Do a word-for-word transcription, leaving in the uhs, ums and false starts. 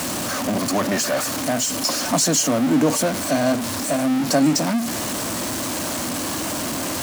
Onder het woord misdrijf. Assessor, uw dochter, uh, uh, Talita?